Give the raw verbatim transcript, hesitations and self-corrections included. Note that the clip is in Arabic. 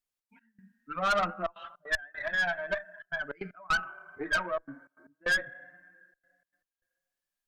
بمعنى صح يعني انا لا انا بعيد قوي عن بعيد قوي قوي ازاي؟